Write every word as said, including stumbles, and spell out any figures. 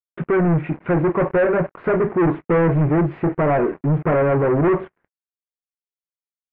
que permite fazer com a perna, sabe, com os pés, em vez de separar um paralelo ao outro,